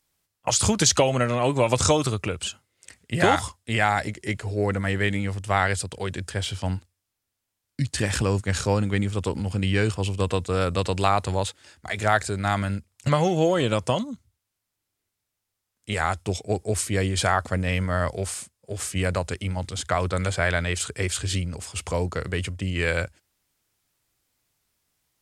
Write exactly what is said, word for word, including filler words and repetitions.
als het goed is, komen er dan ook wel wat grotere clubs. Ja, toch? Ja, ik, ik hoorde, maar je weet niet of het waar is, dat ooit interesse van Utrecht, geloof ik, en Groningen. Ik weet niet of dat nog in de jeugd was of dat dat, uh, dat, dat later was. Maar ik raakte na mijn... Maar hoe hoor je dat dan? Ja, toch of via je zaakwaarnemer of, of via dat er iemand een scout aan de zijlijn heeft, heeft gezien of gesproken. Een beetje op die... Uh...